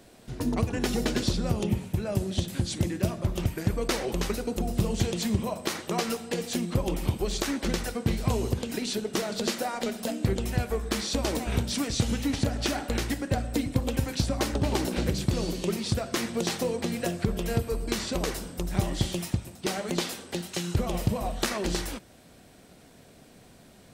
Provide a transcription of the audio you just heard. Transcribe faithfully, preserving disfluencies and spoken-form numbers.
I'm gonna give it a slow flows, speed it up, there we go. But Liverpool flows are too hot, don't look they're too cold. What's new could never be old. Leash on the price of style, but that could never be sold. Switch and produce that track, give me that beat from the lyrics start to roll. Explode, release that beat for story that could never be sold. House, garage, car park, house.